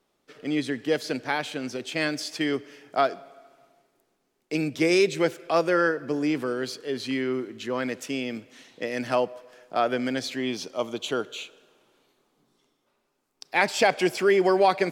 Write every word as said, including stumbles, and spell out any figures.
and use your gifts and passions, a chance to uh, engage with other believers as you join a team and help uh, the ministries of the church. Acts chapter three, we're walking